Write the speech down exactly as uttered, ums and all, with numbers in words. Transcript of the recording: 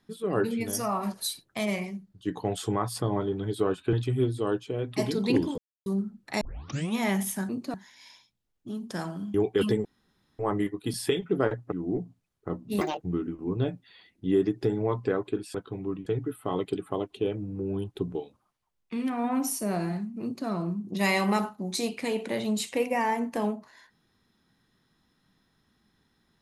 Do resort, né? resort. É, De consumação ali no resort, porque a gente resort é é tudo tudo incluso. incluso. É, tem essa. Então, então, Eu, eu tenho um amigo que sempre vai para Camboriú, pra e- Camboriú, né? E ele tem um hotel que ele sai Camboriú, sempre fala que ele fala que é muito bom. nossa, então, já é uma dica aí pra gente pegar, então.